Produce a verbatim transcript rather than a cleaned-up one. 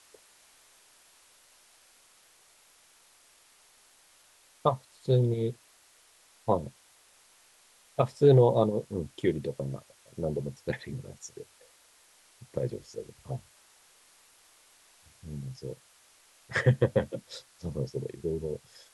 あ、普通に、はい。あ、普通の、あの、うん、きゅうりとかな、何でも使えるようなやつで大丈夫ですよ。はい。うん、そう。そうそう、いろいろ